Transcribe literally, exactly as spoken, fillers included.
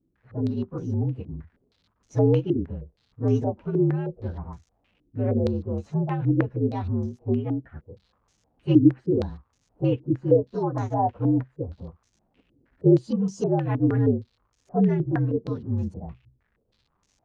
손길이 보이는 게 정맥인데 너희도 포로에 들어가라. 내가 너희에게 성당하게 그리라하는 고리를 가고 제 육시와 제 구시에 또 다가 동시하고 그 십이시로 나누고는 손을 떨리고 있는지라.